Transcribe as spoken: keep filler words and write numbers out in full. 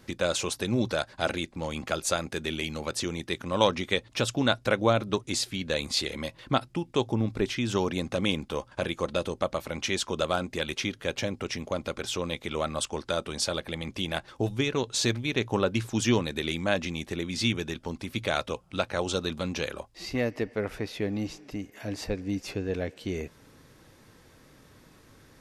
sostenuta al ritmo incalzante delle innovazioni tecnologiche, ciascuna traguardo e sfida insieme, ma tutto con un preciso orientamento, ha ricordato Papa Francesco davanti alle circa centocinquanta persone che lo hanno ascoltato in Sala Clementina, ovvero servire con la diffusione delle immagini televisive del pontificato la causa del Vangelo. Siate professionisti al servizio della Chiesa.